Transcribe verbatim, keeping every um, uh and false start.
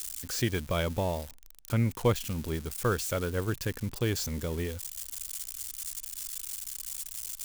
exceeded by a ball, unquestionably the first that had ever taken place in Gallia.